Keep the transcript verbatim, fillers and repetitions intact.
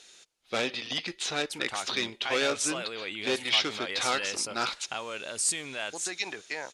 Weil die Liegezeiten extrem teuer sind, werden die Schiffe tags und nachts. We'll dig into it, yeah.